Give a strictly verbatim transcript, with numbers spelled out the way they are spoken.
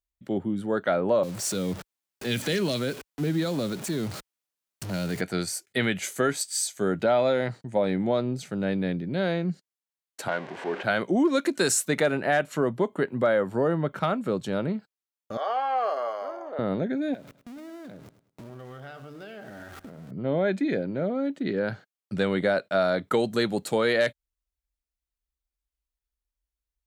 people whose work I love. So if they love it, maybe I'll love it too. Uh, they got those image firsts for a dollar, volume ones for nine ninety-nine. Time Before Time. Ooh, look at this. They got an ad for a book written by Rory McConville, Johnny. Oh. oh look at that. I wonder what happened there. Uh, no idea. No idea. Then we got uh, Gold Label Toy Act.